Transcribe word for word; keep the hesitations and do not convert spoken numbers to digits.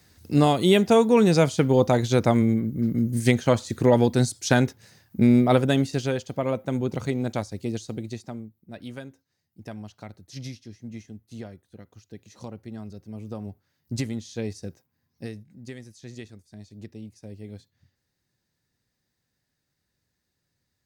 No I M T ogólnie zawsze było tak, że tam w większości królował ten sprzęt, ale wydaje mi się, że jeszcze parę lat temu były trochę inne czasy. Jak jedziesz sobie gdzieś tam na event i tam masz kartę trzydzieści osiemdziesiąt Ti, która kosztuje jakieś chore pieniądze, ty masz w domu dziewięć tysięcy sześćset, dziewięćset sześćdziesiąt w sensie G T X-a jakiegoś.